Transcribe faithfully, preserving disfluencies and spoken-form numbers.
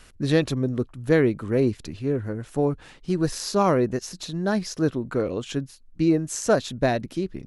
The gentleman looked very grave to hear her, for he was sorry that such a nice little girl should be in such bad keeping.